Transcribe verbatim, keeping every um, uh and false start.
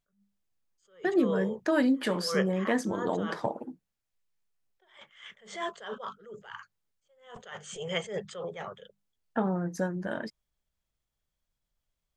所以那你们就都已经九很多十年，应该人谈说什么龙要转，头？可是要转网路吧，现在要转型还是很重要的。嗯，真的，